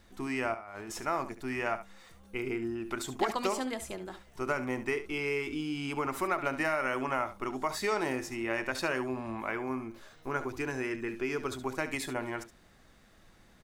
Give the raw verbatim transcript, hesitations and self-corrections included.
estudia el Senado, que estudia el presupuesto. La Comisión de Hacienda. Totalmente. Eh, y bueno, fueron a plantear algunas preocupaciones y a detallar algún, algún, algunas cuestiones de, del pedido presupuestal que hizo la Universidad